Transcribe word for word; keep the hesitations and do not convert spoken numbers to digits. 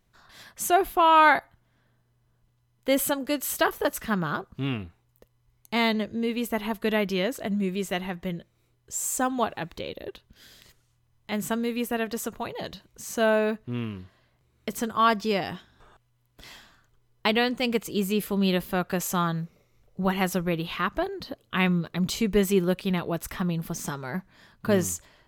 So far, there's some good stuff that's come out. Mm. And movies that have good ideas and movies that have been somewhat updated. And some movies that have disappointed. So mm. it's an odd year. I don't think it's easy for me to focus on what has already happened. I'm I'm too busy looking at what's coming for summer because mm.